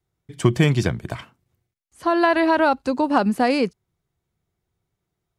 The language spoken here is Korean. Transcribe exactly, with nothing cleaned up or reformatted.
조태인 기자입니다. 설날을 하루 앞두고 밤사이